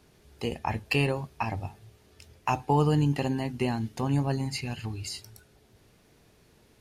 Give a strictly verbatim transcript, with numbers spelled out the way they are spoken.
The Arquero Arba, apodo en internet de Antonio Valencia Ruiz.